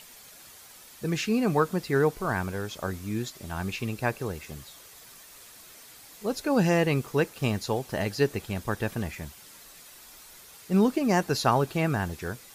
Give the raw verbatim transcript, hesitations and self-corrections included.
The machine and work material parameters are used in iMachining calculations. Let's go ahead and click Cancel to exit the CAM part definition. In looking at the SolidCAM Manager,